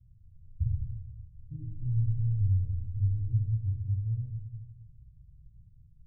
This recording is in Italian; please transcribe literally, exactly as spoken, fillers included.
Tutto dipende dalla vera sociale